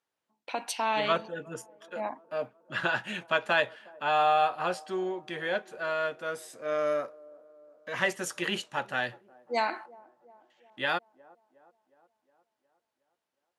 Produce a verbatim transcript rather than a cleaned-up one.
Ja, Partei, das, ja. äh, Partei. Äh, hast du gehört, äh, dass äh, heißt das Gericht Partei? Ja. Ja,